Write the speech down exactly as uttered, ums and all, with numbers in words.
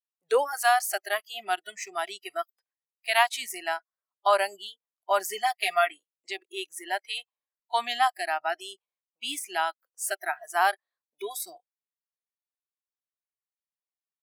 دو ہزار سترہ کی مردم شماری کے وقت کراچی ضلع اورنگی اور ضلع کیماڑی جب ایک ضلع تھے کو ملا کر آبادی بیس لاکھ سترہ ہزار دو سو